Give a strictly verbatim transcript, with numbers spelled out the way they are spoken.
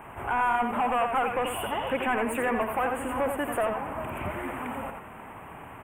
Um, although I'll probably post a picture on Instagram before this is posted, so